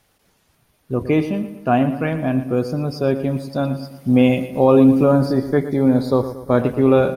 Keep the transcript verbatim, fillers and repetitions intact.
Location, time frame, and personal circumstance may all influence the effectiveness of a particular